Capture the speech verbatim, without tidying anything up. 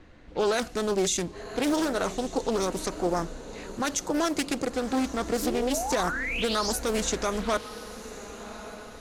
Олег Данилишин. Три голи на рахунку Олега Русакова. Матч команд, які претендують на призові місця. Динамо Ставище та Ангар